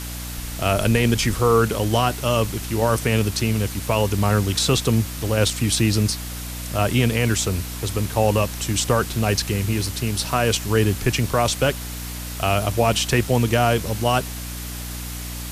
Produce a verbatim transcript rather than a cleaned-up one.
Uh, a name that you've heard a lot of if you are a fan of the team and if you followed the minor league system the last few seasons. Uh, Ian Anderson has been called up to start tonight's game. He is the team's highest rated pitching prospect. Uh, I've watched tape on the guy a lot.